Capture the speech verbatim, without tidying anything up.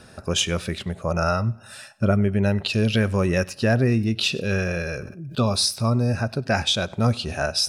نقاشی‌ها فکر میکنم دارم میبینم که روایتگر یک داستان حتی دهشتناکی هست